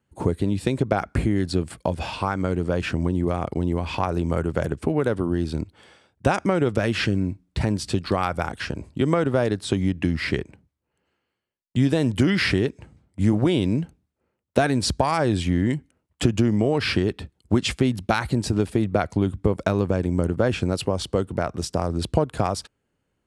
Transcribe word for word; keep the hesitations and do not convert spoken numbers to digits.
quick, and you think about periods of of high motivation when you are when you are highly motivated for whatever reason, that motivation tends to drive action. You're motivated, so you do shit. You then do shit, you win, that inspires you to do more shit, which feeds back into the feedback loop of elevating motivation. That's why I spoke about at the start of this podcast.